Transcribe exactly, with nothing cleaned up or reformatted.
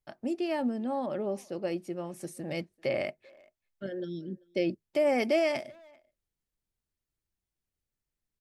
あミディアムのローストが一番おすすめって、あの、言っていて、で、